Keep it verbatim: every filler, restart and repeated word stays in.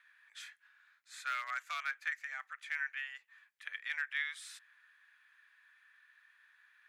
So I thought I'd take the opportunity to introduce